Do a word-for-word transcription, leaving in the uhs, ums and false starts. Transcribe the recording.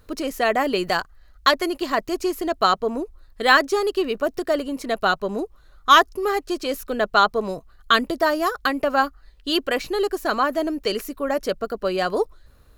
తప్పు చేశాడా లేదా, అతనికి హత్య చేసిన పాపమూ, రాజ్యానికి విపత్తు కలిగించిన పాపమూ, ఆత్మహత్య చేసుకున్న పాపమూ అంటుతాయా అంటవా, ఈ ప్రశ్నలకు సమాధానం తెలిసికూడా చెప్పకపోయావో